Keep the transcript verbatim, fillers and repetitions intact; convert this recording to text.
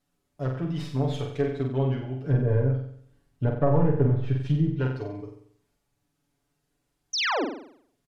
Applaudissements sur quelques bancs du groupe L R. La parole est à Monsieur Philippe Latombe.